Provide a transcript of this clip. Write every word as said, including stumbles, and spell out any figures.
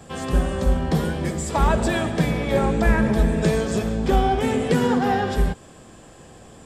It's hard to be a man when there's a gun in your hand.